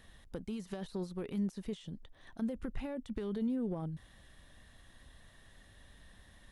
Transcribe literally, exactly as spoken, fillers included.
but these vessels were insufficient, and they prepared to build a new one.